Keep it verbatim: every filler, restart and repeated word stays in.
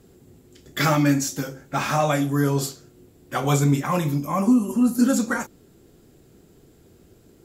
the comments, the, the highlight reels. That wasn't me. I don't even, I don't, who, who, who does a graphic?